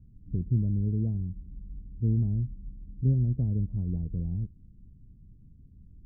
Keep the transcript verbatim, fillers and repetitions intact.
ถือพิมพ์วันนี้หรือยังรู้ไหมเรื่องนั้นกลายเป็นข่าวใหญ่ไปแล้ว